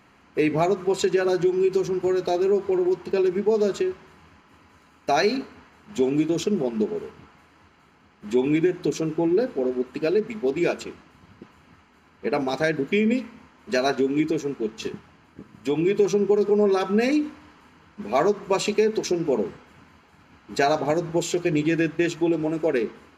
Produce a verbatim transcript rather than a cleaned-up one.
এই ভারতবর্ষে যারা জঙ্গি তোষণ করে তাদেরও পরবর্তীকালে বিপদ আছে। তাই জঙ্গি তোষণ বন্ধ করো। জঙ্গিদের তোষণ করলে পরবর্তীকালে বিপদই আছে, এটা মাথায় ঢুকিয়ে নি যারা জঙ্গি তোষণ করছে। জঙ্গি তোষণ করে কোনো লাভ নেই, ভারতবাসীকে তোষণ করো। যারা ভারতবর্ষকে নিজেদের দেশ বলে মনে করে